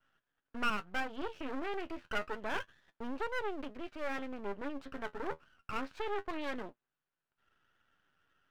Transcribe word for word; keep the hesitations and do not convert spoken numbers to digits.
మా అబ్బాయి హ్యూమానిటీస్ కాకుండా ఇంజనీరింగ్ డిగ్రీ చేయాలని నిర్ణయించుకున్నప్పుడు ఆశ్చర్యపోయాను.